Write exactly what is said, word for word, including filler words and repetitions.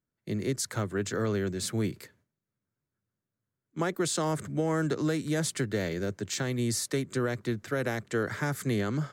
in its coverage earlier this week. Microsoft warned late yesterday that the Chinese state-directed threat actor Hafnium